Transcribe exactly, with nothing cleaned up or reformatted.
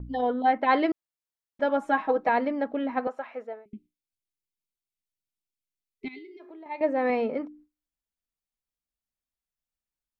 لا والله اتعلمنا كتابة صح، وتعلمنا كل حاجة صح زمان. اتعلمنا كل حاجة زمان. انت